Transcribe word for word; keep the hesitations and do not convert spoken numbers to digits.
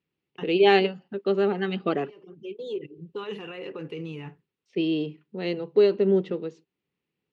Pero Así ya que las cosas van a mejorar. radio contenida, todo es la radio contenida. Sí, bueno, cuídate mucho, pues.